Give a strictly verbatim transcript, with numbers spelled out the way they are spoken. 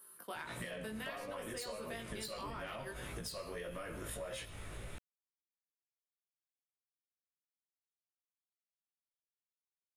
class. And the national way, sales ugly, event is on. Now. It's ugly at night with flashing.